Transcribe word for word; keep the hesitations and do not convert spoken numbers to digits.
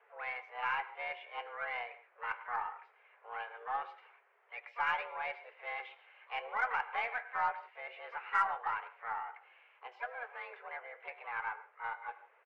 ways that I fish and rig my frogs. One of the most exciting ways to fish, and one of my favorite frogs to fish is a hollow body frog. And some of the things whenever you're picking out a, a, a